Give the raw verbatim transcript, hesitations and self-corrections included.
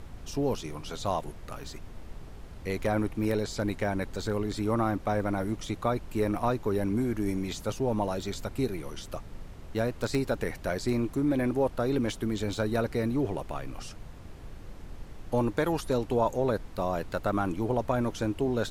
suosion se saavuttaisi. Ei käynyt mielessänikään, että se olisi jonain päivänä yksi kaikkien aikojen myydyimmistä suomalaisista kirjoista, ja että siitä tehtäisiin kymmenen vuotta ilmestymisensä jälkeen juhlapainos. On perusteltua olettaa, että tämän juhlapainoksen tullessa